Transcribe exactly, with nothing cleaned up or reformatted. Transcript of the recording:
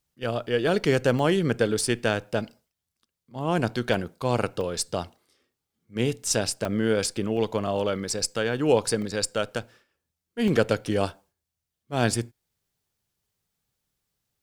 Ja, ja jälkikäteen mä oon ihmetellyt sitä, että mä oon aina tykännyt kartoista, metsästä myöskin, ulkona olemisesta ja juoksemisesta, että minkä takia mä en sit